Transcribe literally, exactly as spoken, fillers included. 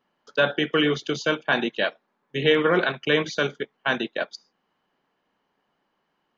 that people use to self-handicap: behavioral and claimed self-handicaps.